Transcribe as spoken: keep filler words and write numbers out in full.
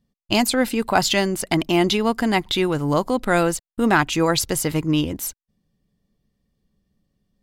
Answer a few questions, and Angie will connect you with local pros who match your specific needs.